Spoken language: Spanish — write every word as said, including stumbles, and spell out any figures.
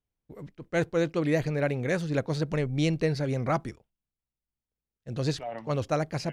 tú puedes perder tu habilidad de generar ingresos y la cosa se pone bien tensa bien rápido. Entonces, claro. cuando está la casa